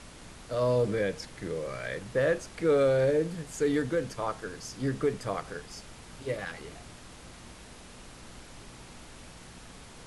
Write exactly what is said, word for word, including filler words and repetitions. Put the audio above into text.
Oh, that's good. That's good. So you're good talkers. You're good talkers. Yeah, yeah.